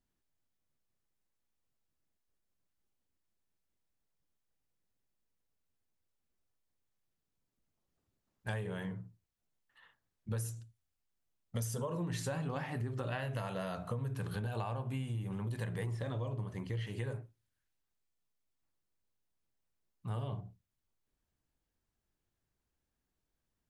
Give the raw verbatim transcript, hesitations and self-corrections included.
ايوه ايوه. بس بس برضه مش سهل واحد يفضل قاعد على قمة الغناء العربي لمدة أربعين سنة، برضه ما تنكرش كده. اه.